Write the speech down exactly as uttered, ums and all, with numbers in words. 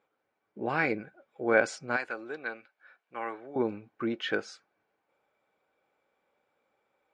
Wine wears neither linen nor woollen breeches.